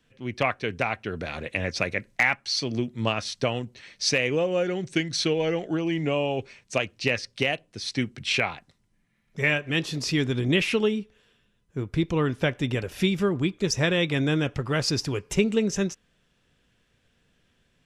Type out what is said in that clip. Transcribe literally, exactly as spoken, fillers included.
We talked to a doctor about it, and it's like an absolute must. Don't say, well, I don't think so. I don't really know. It's like, just get the stupid shot. Yeah, it mentions here that initially people are infected get a fever, weakness, headache, and then that progresses to a tingling sensation.